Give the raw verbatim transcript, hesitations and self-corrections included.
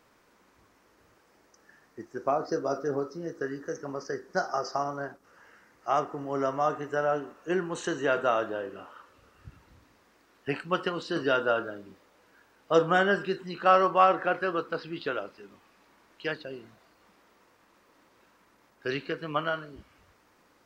इत्तेफाक से बातें होती हैं। तरीक़त का मसला इतना आसान है, आपको उलमा की तरह इल्म उससे ज़्यादा आ जाएगा, हिकमतें उससे ज़्यादा आ जाएंगी, और मेहनत कितनी, कारोबार करते हो तस्बीह चलाते रहो, क्या चाहिए। तरीक़त में मना नहीं है।